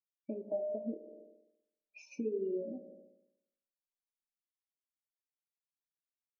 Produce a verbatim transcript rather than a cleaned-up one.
Entonces, sí,